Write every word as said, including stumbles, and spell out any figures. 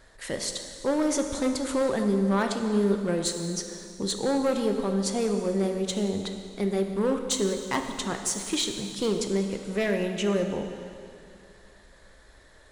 Breakfast, always a plentiful and inviting meal at Roselands, was already upon the table when they returned, and they brought to it appetites sufficiently keen to make it very enjoyable.